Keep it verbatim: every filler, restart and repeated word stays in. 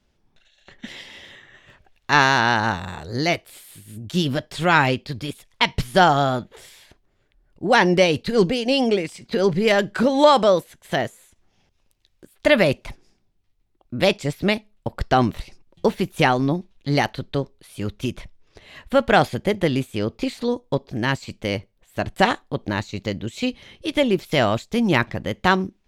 Ah, let's give a try to this episode. One day it will be in English, it will be a global success. Здравейте! Вече сме октомври. Официално лятото си отиде. Въпросът е дали си е отишло от нашите сърца, от нашите души и дали все още някъде там